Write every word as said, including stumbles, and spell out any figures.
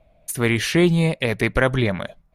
решения этой проблемы.